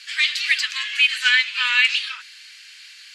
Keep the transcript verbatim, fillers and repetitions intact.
Print printed locally, designed by me.